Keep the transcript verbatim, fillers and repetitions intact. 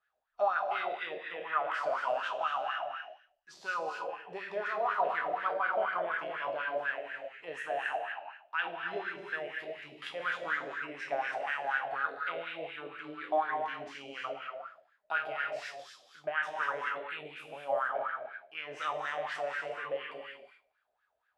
So, there's a lot here. My, my point I want to get out is that I really felt that the chemistry with these guys and how I will able to be on the team against Master Race or any form is a match that they make